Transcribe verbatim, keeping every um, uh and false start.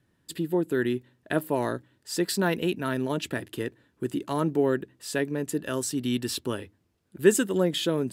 S P four thirty F R six nine eight nine Launchpad Kit with the onboard segmented L C D display. Visit the link shown